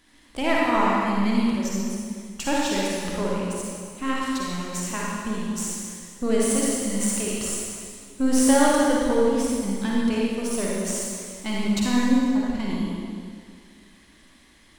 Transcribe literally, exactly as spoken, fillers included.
There are, in many prisons, treacherous employees, half-jailers, half-thieves, who assist in escapes, who sell to the police an unfaithful service, and in turn a penny.